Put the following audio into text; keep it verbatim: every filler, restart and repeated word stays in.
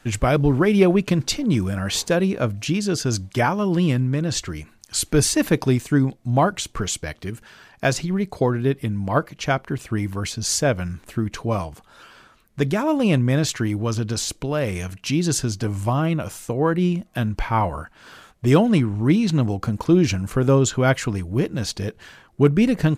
Bible Radio, we continue in our study of Jesus' Galilean ministry, specifically through Mark's perspective, as he recorded it in Mark chapter three, verses seven through twelve. The Galilean ministry was a display of Jesus' divine authority and power. The only reasonable conclusion for those who actually witnessed it would be to conclude